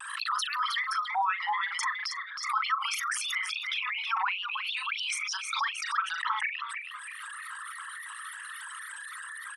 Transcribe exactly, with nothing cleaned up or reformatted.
It was really little more than an attempt, for the only succeeded in carrying away a few pieces of plate from the battery.